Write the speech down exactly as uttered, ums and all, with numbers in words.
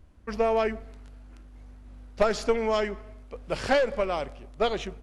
دا وایو تاسو ته مو وایو د خیر په لار کې دغه